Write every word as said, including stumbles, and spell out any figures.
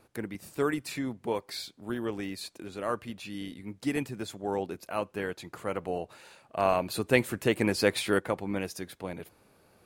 going to be thirty-two books re-released. There's an R P G. You can get into this world. It's out there. It's incredible. Um, so thanks for taking this extra couple minutes to explain it.